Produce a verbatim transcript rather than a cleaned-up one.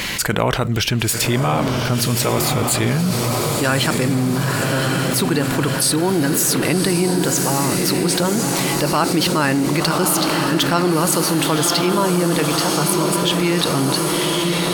Skadout hat ein bestimmtes Thema. Kannst du uns da was zu erzählen? Ja, ich habe im äh, Zuge der Produktion ganz zum Ende hin, das war zu Ostern, da bat mich mein Gitarrist, Mensch Karin, du hast doch so ein tolles Thema hier mit der Gitarre, hast du was gespielt und